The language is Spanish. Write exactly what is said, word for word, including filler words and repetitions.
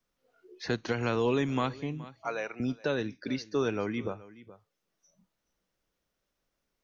Se trasladó la imagen a la ermita del Cristo de la Oliva.